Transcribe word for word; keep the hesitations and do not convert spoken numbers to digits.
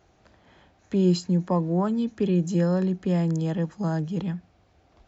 песню погони переделали пионеры в лагере